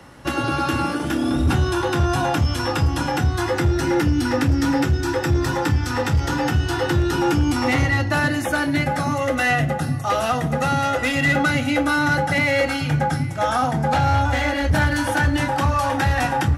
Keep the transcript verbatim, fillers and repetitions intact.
तेरे दर्शन को मैं आऊंगा, फिर महिमा तेरी गाऊंगा।